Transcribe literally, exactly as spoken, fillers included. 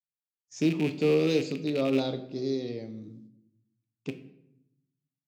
Sí, justo de eso te iba a hablar, que, mm, que